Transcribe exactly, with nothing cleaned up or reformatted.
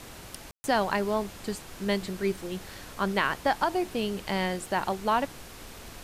So I will just mention briefly on that. The other thing is that a lot of